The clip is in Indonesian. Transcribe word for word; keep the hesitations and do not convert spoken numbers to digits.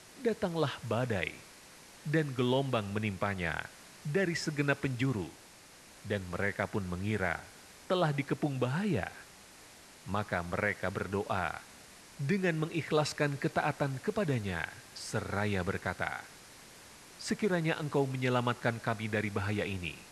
datanglah badai, dan gelombang menimpanya dari segenap penjuru, dan mereka pun mengira telah dikepung bahaya. Maka mereka berdoa dengan mengikhlaskan ketaatan kepadanya, seraya berkata, "Sekiranya Engkau menyelamatkan kami dari bahaya ini,